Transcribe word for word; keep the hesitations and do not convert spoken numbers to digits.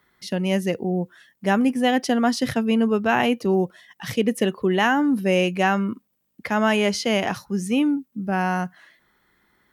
השוני הזה הוא גם נגזרת של מה שחווינו בבית, הוא אחיד אצל כולם, וגם כמה יש אחוזים